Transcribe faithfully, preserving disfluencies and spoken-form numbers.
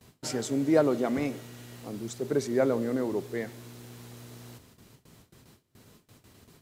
Un día lo llamé, cuando usted presidía la Unión Europea.